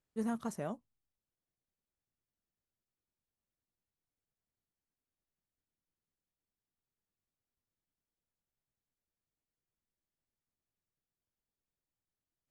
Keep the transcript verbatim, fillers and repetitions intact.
어떻게 생각하세요?